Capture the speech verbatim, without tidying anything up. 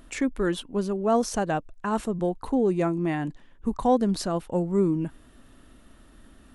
troopers was a well-set-up, affable, cool young man who called himself Orun.